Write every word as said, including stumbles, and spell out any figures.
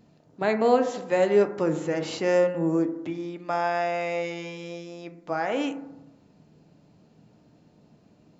My most valued possession would be my bike